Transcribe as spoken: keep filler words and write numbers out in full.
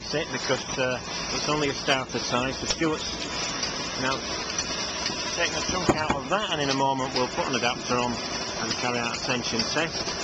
it because uh, it's only a starter size. So Stuart's now taking a chunk out of that, and in a moment we'll put an adapter on and carry out a tension test.